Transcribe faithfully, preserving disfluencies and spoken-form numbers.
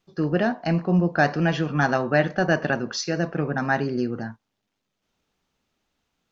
octubre hem convocat una jornada oberta de traducció de programari lliure.